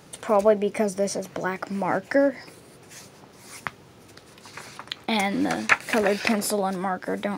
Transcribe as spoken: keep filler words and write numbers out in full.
Probably because this is black marker. And the colored pencil and marker don't